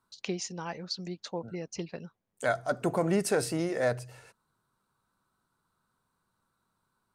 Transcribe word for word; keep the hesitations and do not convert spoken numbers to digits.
case scenario, som vi ikke tror bliver tilfældet. Ja, og du kom lige til at sige, at